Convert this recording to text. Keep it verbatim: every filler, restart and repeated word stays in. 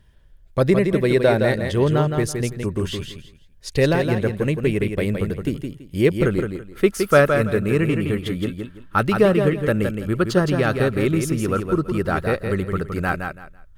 பதினெட்டு வயதான ஜோனா பெஸ்னிக் Dudushi, Stella என்ற புனைப்பெயரை பயன்படுத்தி ஏப்ரலில் ஃபிக்ஸ் ஃபேர் என்ற நேரடி நிகழ்ச்சியில் அதிகாரிகள் தன்னை விபச்சாரியாக வேலை செய்ய வற்புறுத்தியதாக வெளிப்படுத்தினார்.